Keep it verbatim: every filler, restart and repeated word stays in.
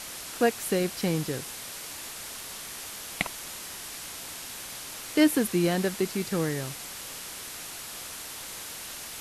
Click Save Changes. This is the end of the tutorial.